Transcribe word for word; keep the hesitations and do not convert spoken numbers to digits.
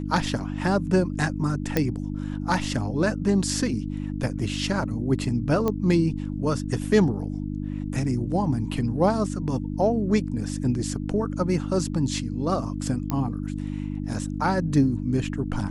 I shall have them at my table. I shall let them see that the shadow which enveloped me was ephemeral, that a woman can rise above all weakness in the support of a husband she loves and honors, as I do Mister Packer.